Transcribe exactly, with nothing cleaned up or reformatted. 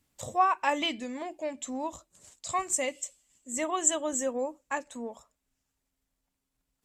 trois allée de Moncontour, trente-sept, zéro zéro zéro à Tours